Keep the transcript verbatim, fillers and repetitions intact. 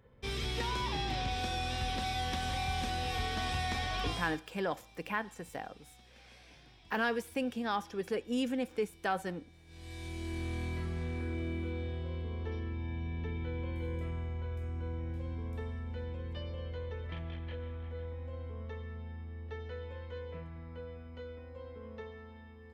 And kind of kill off the cancer cells. And I was thinking afterwards, look, even if this doesn't